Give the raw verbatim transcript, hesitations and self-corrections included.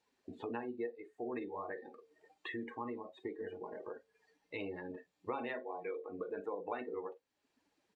And so now you get a forty watt amp, two twenty watt speakers or whatever, and run it wide open, but then throw a blanket over it.